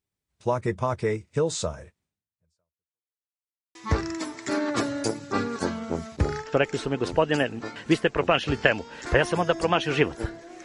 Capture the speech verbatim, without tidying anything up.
Tlaquepaque, hillside. Rekli su mi, gospodine, vi ste promašili temu. Pa ja sam onda promašio život.